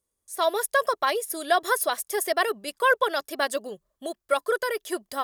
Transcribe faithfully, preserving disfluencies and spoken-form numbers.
ସମସ୍ତଙ୍କ ପାଇଁ ସୁଲଭ ସ୍ୱାସ୍ଥ୍ୟସେବାର ବିକଳ୍ପ ନଥିବା ଯୋଗୁଁ ମୁଁ ପ୍ରକୃତରେ କ୍ଷୁବ୍ଧ।